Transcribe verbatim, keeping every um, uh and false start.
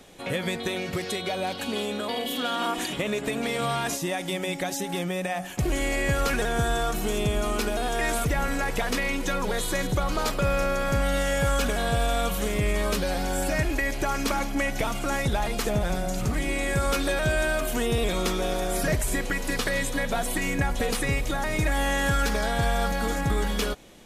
Everything pretty, girl, I clean, no flaw. Anything me want, she a give me, cause she give me that real love, real love. This girl like an angel, we sent from above. Real love, real love. Send it on back, make her fly like that. Real love, real love. Sexy pretty face, never seen a physique like that. Real love, good, good love.